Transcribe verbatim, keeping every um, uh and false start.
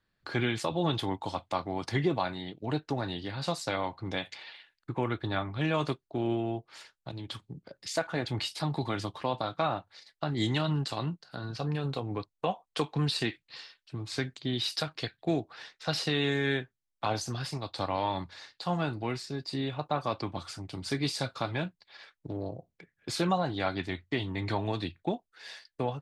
글을 써보면 좋을 것 같다고 되게 많이 오랫동안 얘기하셨어요. 근데 그거를 그냥 흘려듣고 아니면 좀 시작하기가 좀 귀찮고 그래서 그러다가 한 이 년 전, 한 삼 년 전부터 조금씩 좀 쓰기 시작했고 사실 말씀하신 것처럼 처음엔 뭘 쓰지 하다가도 막상 좀 쓰기 시작하면 뭐 쓸만한 이야기들 꽤 있는 경우도 있고 또